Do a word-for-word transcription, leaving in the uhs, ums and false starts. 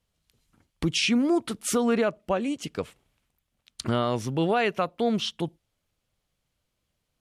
почему-то целый ряд политиков забывает о том, что